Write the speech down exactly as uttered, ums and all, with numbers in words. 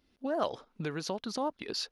Well, the result is obvious.